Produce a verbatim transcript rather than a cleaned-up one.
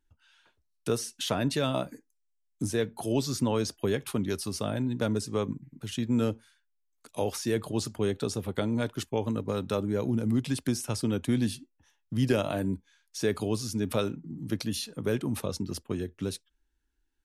Das scheint ja ein sehr großes neues Projekt von dir zu sein. Wir haben jetzt über verschiedene, auch sehr große Projekte aus der Vergangenheit gesprochen, aber da du ja unermüdlich bist, hast du natürlich wieder ein sehr großes, in dem Fall wirklich weltumfassendes Projekt. Vielleicht